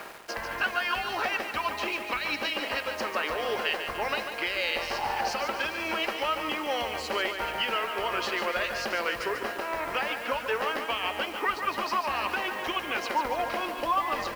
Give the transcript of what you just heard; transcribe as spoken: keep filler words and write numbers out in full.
And they all had dodgy bathing habits and they all had chronic gas. So in went one new ensuite. You don't want to share with that smelly truth. They got their own bath and Christmas was a laugh. Thank goodness for Auckland plumbers.